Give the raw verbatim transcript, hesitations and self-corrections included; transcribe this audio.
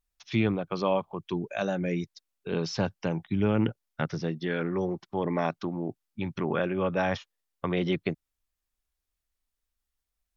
filmnek az alkotó elemeit szedtem külön, tehát ez egy long formátumú impro előadás, ami egyébként